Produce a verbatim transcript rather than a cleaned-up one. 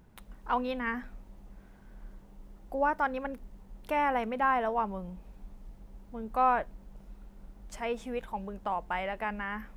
เอางี้นะกูว่าตอนนี้มันแก้อะไรไม่ได้แล้วว่ะมึงมึงก็ใช้ชีวิตของมึงต่อไปแล้วกันนะ